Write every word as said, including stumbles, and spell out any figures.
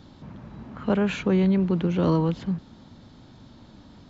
хорошо я не буду жаловаться